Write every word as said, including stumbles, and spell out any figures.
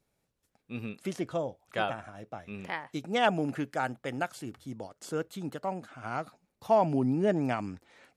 ฟิสิกอลที่ตาหายไปอีกแง่มุมคือการเป็นนักสืบคีย์บอร์ดเซิร์ชชิ่งจะต้องหาข้อมูลเงื่อนงำ